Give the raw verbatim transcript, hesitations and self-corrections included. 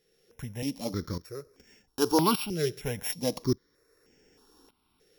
predate agriculture, evolutionary tricks that could